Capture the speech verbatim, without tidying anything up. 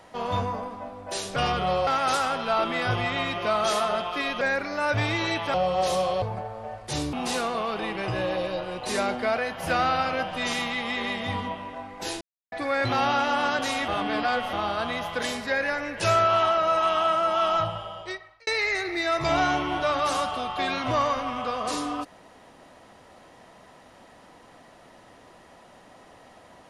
La mia vita ti per la vita, voglio rivederti, accarezzarti, tue mani, me le mani stringere ancora, il mio mondo, tutto il mondo.